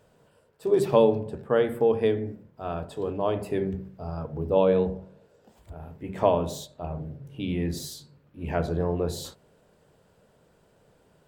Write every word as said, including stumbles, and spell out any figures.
to his home to pray for him, uh, to anoint him uh, with oil, uh, because um, he is he has an illness.